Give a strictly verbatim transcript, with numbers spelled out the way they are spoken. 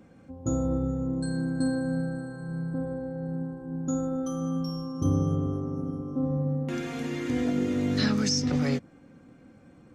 Our story